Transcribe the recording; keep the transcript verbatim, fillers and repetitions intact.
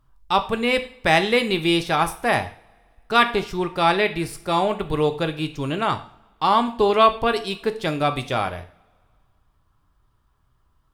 अपने पैह्‌ले निवेश आस्तै घट्ट शुल्क आह्‌ले डिस्काउंट ब्रोकर गी चुनना आमतौरा पर इक चंगा बिचार ऐ।